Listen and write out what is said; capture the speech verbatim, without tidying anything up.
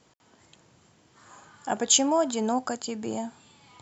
а почему одиноко тебе